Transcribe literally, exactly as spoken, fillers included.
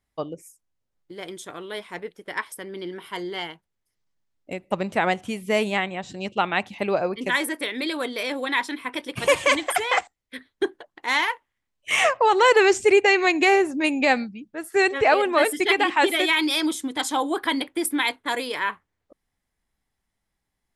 خالص. لا ان شاء الله يا حبيبتي، ده احسن من المحلات. إيه، طب انت عملتيه ازاي يعني عشان يطلع معاكي حلو قوي انت كده؟ عايزه تعملي ولا ايه؟ هو انا عشان حكيت لك فتحت نفسي؟ اه. والله انا بشتريه دايما جاهز من جنبي، بس انت طب اول ما بس قلت كده شكلك كده حسيت. يعني ايه، مش متشوقه انك تسمع الطريقه.